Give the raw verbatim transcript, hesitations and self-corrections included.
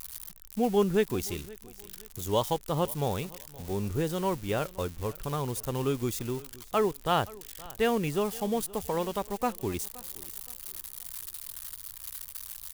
মোৰ বন্ধুৱে কৈছিল, যোৱা সপ্তাহত মই বন্ধু এজনৰ বিয়াৰ অভ্যৰ্থনা অনুষ্ঠানলৈ গৈছিলো আৰু তাত তেওঁ নিজৰ সমস্ত সৰলতা প্ৰকাশ কৰিছিল।